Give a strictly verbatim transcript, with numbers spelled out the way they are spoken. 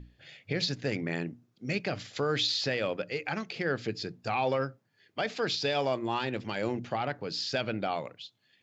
Here's the thing, man. Make a first sale. I don't care if it's a dollar. My first sale online of my own product was seven dollars.